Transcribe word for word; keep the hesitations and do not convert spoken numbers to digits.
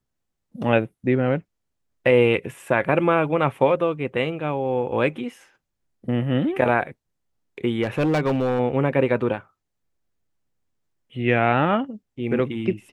A ver, dime a ver. Eh, sacarme alguna foto que tenga o, o X y, Ujú. cara- y hacerla como una caricatura. Ya, Y, pero ¿qué? y